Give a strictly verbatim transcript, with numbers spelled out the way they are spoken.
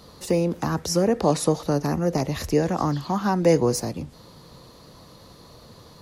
ایم ابزار پاسخ دادن را در اختیار آنها هم بگذاریم.